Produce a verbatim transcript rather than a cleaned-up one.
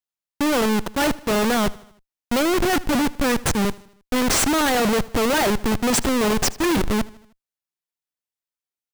Feeling quite grown up, made her pretty curtsy, and smiled with delight at Mister Waite's greeting.